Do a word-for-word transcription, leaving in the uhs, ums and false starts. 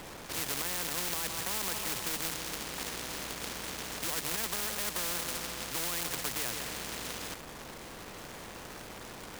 He's a man whom I promise you, students, you are never, ever going to forget.